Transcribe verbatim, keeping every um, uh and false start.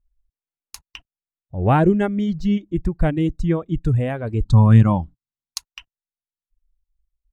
Waru na minji itukanĩtio ituheaga gĩtoero.